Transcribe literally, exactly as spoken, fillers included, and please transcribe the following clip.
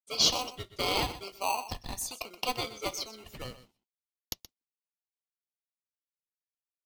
échanges de terres, des ventes ainsi qu'une canalisation du fleuve.